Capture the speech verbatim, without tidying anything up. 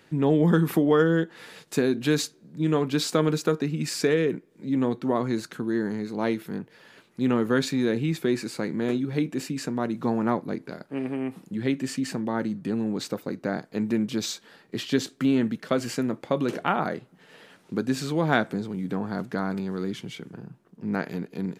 no word for word, to just, you know, just some of the stuff that he said, you know, throughout his career and his life and, you know, adversity that he's faced. It's like, man, you hate to see somebody going out like that. Mm-hmm. You hate to see somebody dealing with stuff like that. And then just, it's just being because it's in the public eye. But this is what happens when you don't have God in your relationship, man. And, that, and, and